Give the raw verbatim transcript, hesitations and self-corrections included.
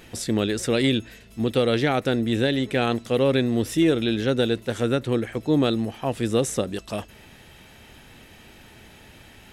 عاصمة لإسرائيل متراجعة بذلك عن قرار مثير للجدل اتخذته الحكومة المحافظة السابقة.